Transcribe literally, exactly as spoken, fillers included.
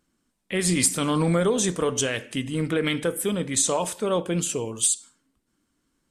Esistono numerosi progetti di implementazione di software open source.